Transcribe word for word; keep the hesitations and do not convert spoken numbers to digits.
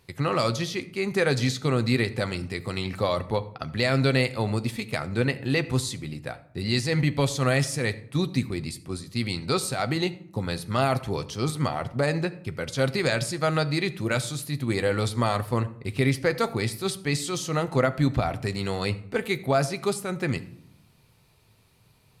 tecnologici che interagiscono direttamente con il corpo, ampliandone o modificandone le possibilità. Degli esempi possono essere tutti quei dispositivi indossabili, come smartwatch o smartband, che per certi versi vanno addirittura a sostituire lo smartphone e che rispetto a questo spesso sono ancora più parte di noi, perché quasi costantemente